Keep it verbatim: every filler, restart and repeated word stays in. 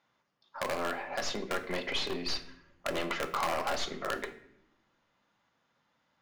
However, Hessenberg matrices are named for Carl Hessenberg.